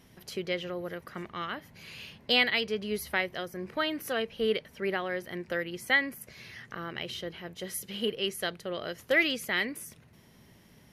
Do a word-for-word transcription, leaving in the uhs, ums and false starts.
Two digital would have come off. And I did use five thousand points, so I paid three dollars and thirty cents. Um, I should have just paid a subtotal of thirty cents.